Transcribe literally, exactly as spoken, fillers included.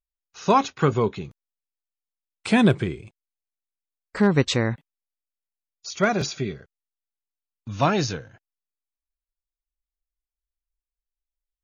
Thought-provoking. Canopy. Curvature. Stratosphere. Visor.